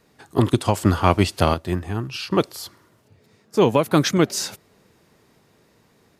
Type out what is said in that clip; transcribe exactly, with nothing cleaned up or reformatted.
Und getroffen habe ich da den Herrn Schmütz. So, Wolfgang Schmütz.